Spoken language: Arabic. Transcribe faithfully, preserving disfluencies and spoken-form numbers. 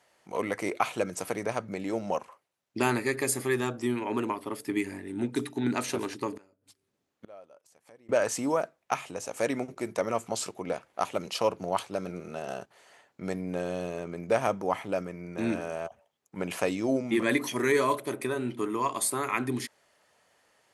باقول لك إيه، أحلى من سفاري دهب مليون مرّة. لأ أنا كده، كده سفاري دهب دي عمري ما اعترفت بيها، يعني ممكن تكون من أفشل سف الأنشطة في دهب. لا، لأ، سفاري بقى سيوة أحلى سفاري ممكن تعملها في مصر كلّها، أحلى من شرم وأحلى من من من دهب وأحلى من إمم. من الفيوم. بيبقى ليك حرية أكتر كده، أنتم اللي هو أصل أنا عندي مش